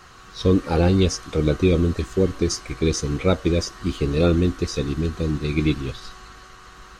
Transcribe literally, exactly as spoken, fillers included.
Son arañas relativamente fuertes que crecen rápidas y generalmente se alimentan de grillos.